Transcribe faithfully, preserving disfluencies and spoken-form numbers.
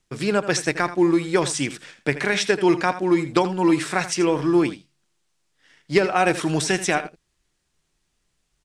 vină peste capul lui Iosif, pe creștetul capului Domnului fraților lui. El are frumusețea